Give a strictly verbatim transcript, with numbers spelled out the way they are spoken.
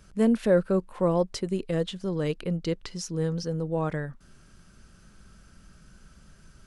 Then Ferko crawled to the edge of the lake and dipped his limbs in the water.